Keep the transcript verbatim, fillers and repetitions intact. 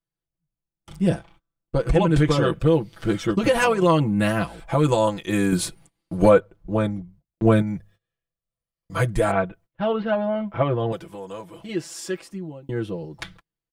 Yeah. But pull him and his picture, pull, picture. Look picture. at Howie Long now. Howie Long is what, when when my dad. How old is Howie Long? Howie Long went to Villanova. He is sixty-one years old.